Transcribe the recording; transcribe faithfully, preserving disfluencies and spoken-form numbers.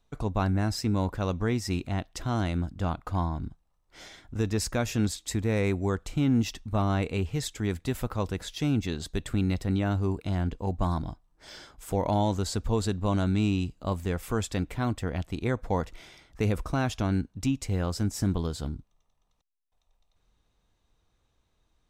Article by Massimo Calabresi at time dot com. The discussions today were tinged by a history of difficult exchanges between Netanyahu and Obama. For all the supposed bonhomie of their first encounter at the airport, they have clashed on details and symbolism.